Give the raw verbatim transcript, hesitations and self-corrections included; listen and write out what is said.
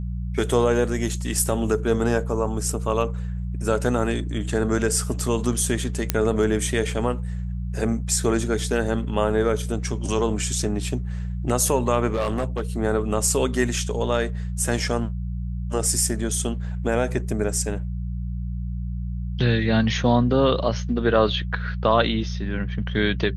Kötü olaylarda geçti. İstanbul depremine yakalanmışsın falan. Zaten hani ülkenin böyle sıkıntılı olduğu bir süreçte tekrardan böyle bir şey yaşaman hem psikolojik açıdan hem manevi açıdan çok zor olmuştu senin için. Nasıl oldu abi? Bir anlat bakayım yani nasıl o gelişti olay? Sen şu an nasıl hissediyorsun? Merak ettim biraz seni. Ee, yani şu anda aslında birazcık daha iyi hissediyorum çünkü